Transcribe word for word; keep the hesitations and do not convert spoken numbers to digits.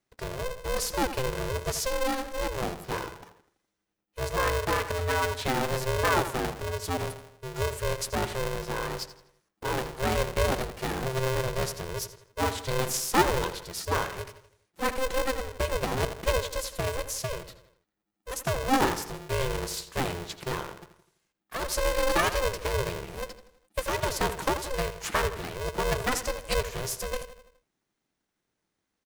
Go in the smoking room, the senior liberal club. He's lying back in an armchair with his mouth open, a sort of goofy expression in his eyes, while a grey-bearded cow in the middle distance, watched him with so much dislike, that I concluded that Bingo had pinched his favourite seat. That's the worst of being in a strange club. Absolutely without intending it, you find yourself constantly trampling upon the vested interests of the